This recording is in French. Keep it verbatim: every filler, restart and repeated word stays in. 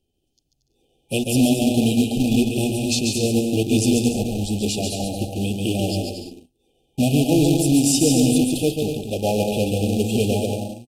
Elle m'a donné le courrier pour chez elle le désir de composer des chansons rythmées et en jeu. Marie-Rose Initiale nous offrait tout d'abord le violon, le violon,